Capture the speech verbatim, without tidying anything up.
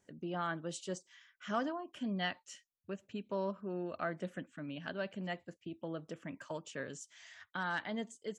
beyond was just, how do I connect with people who are different from me? How do I connect with people of different cultures? Uh, and it's it's